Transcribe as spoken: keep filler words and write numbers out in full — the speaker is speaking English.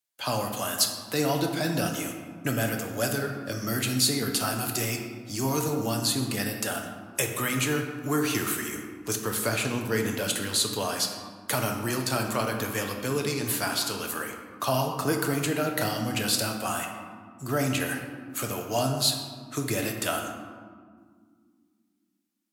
Power plants, they all depend on you. No matter the weather, emergency, or time of day, you're the ones who get it done. At Grainger, we're here for you with professional-grade industrial supplies. Count on real-time product availability and fast delivery. Call, click Grainger dot com, or just stop by. Grainger, for the ones who get it done.